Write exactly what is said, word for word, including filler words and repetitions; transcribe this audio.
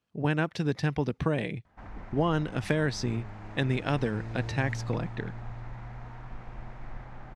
went up to the temple to pray, one a Pharisee and the other a tax collector.